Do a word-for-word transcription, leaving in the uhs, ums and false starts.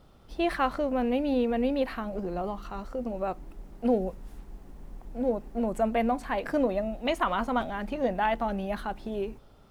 พี่คะคือมันไม่มีมันไม่มีทางอื่นแล้วหรอคะคือหนูแบบหนูหนูหนูจำเป็นต้องใช้คือหนูยังไม่สามารถสมัครงานที่อื่นได้ตอนนี้อะค่ะพี่